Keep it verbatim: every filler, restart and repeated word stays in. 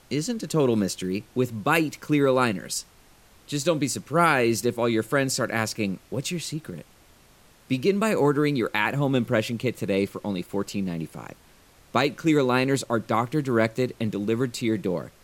isn't a total mystery with bite clear aligners. Just don't be surprised if all your friends start asking, what's your secret? Begin by ordering your at-home impression kit today for only fourteen ninety-five dollars. Bite clear aligners are doctor-directed and delivered to your door.